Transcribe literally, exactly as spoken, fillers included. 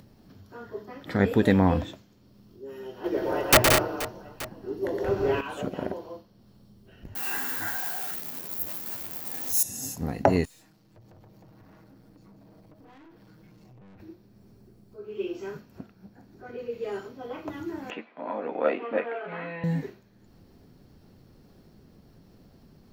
Try put them on. So, like this. Keep all the way back here.